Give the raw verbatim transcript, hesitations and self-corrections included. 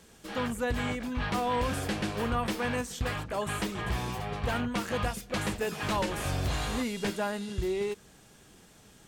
unser Leben aus. Und auch wenn es schlecht aussieht, dann mache das Beste draus. Liebe dein Leben.